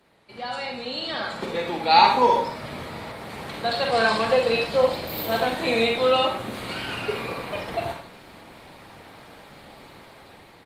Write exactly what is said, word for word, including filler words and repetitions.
llave mía. ¿De tu cajo? Date por el amor de Cristo. No tan ridículo.